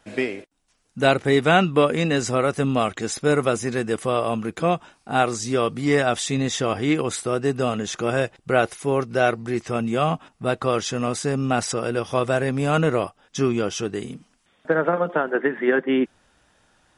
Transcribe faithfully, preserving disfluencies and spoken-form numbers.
در پیوند با این اظهارات مارک اسپر، وزیر دفاع آمریکا، ارزیابی افشین شاهی، استاد دانشگاه برادفورد در بریتانیا و کارشناس مسائل خاورمیانه را جویا شده ایم. به نظر من تا اندازه زیادی